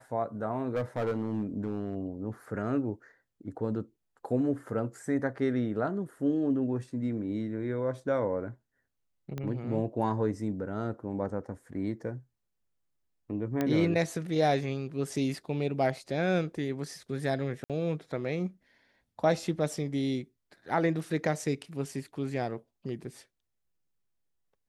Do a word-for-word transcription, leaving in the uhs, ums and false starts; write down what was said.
dá uma garfada no, no, no frango e quando como o frango, você sente aquele lá no fundo, um gostinho de milho e eu acho da hora. Muito Uhum. bom com arrozinho branco, uma batata frita. Um dos E melhores. nessa viagem vocês comeram bastante? Vocês cozinharam junto também? Quais tipos assim de. Além do fricassê que vocês cozinharam comidas?